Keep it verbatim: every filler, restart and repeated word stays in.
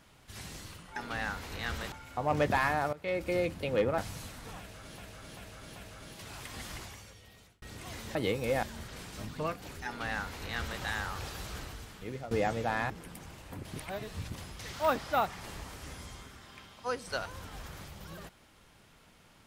Em mày à? Em mày. Không anh beta cái cái trang bị của nó. Nó dễ nghĩ à. Phốt. Em mày à? Em beta à? Hiểu bị bị beta. Ôi trời. Ôi giời.